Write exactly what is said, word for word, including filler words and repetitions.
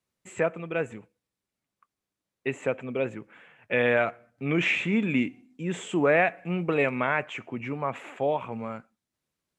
exceto no Brasil. Exceto no Brasil. É, no Chile, isso é emblemático de uma forma